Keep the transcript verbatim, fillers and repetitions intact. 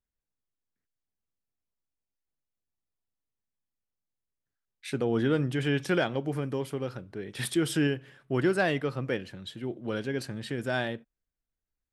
是的，我觉得你就是这两个部分都说的很对，这就是我就在一个很北的城市，就我的这个城市在